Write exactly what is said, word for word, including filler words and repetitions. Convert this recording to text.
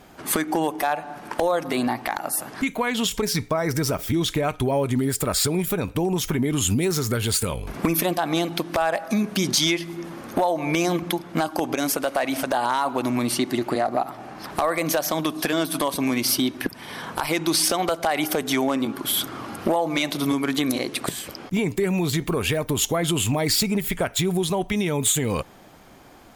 foi colocar ordem na casa. E quais os principais desafios que a atual administração enfrentou nos primeiros meses da gestão? O enfrentamento para impedir o aumento na cobrança da tarifa da água no município de Cuiabá, a organização do trânsito do nosso município, a redução da tarifa de ônibus, o aumento do número de médicos. E em termos de projetos, quais os mais significativos na opinião do senhor?